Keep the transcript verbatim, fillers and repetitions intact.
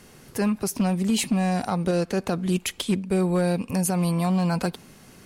Tym postanowiliśmy, aby te tabliczki były zamienione na takie